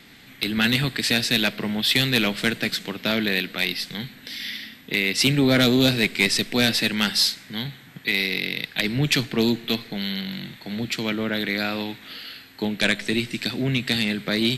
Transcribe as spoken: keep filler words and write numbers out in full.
el manejo que se hace de la promoción de la oferta exportable del país, ¿no? Eh, sin lugar a dudas de que se puede hacer más, ¿no? Eh, hay muchos productos con, con mucho valor agregado, con características únicas en el país,